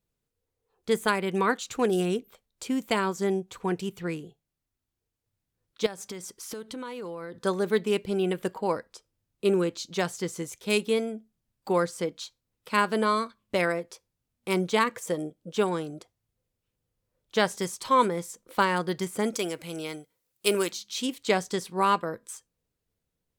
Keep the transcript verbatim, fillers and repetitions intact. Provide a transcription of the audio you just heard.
Decided March twenty-eighth, two thousand twenty-three. Justice Sotomayor delivered the opinion of the court, in which Justices Kagan, Gorsuch, Kavanaugh, Barrett, and Jackson joined. Justice Thomas filed a dissenting opinion, in which Chief Justice Roberts